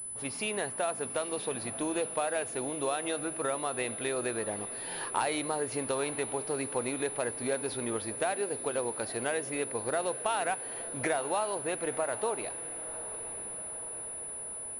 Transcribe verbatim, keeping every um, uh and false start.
La oficina está aceptando solicitudes para el segundo año del programa de empleo de verano. Hay más de ciento veinte puestos disponibles para estudiantes universitarios, de escuelas vocacionales y de posgrado para graduados de preparatoria.